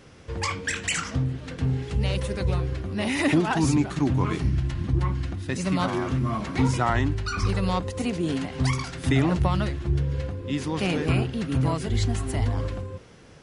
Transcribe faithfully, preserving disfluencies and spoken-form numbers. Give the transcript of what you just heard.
Neću da glumim. Ne, kulturni krugovi. Festival. Dizajn. Idemo opet. Tribine. Film. Da ponovim. Izložbe. T V i video. Pozorišna scena.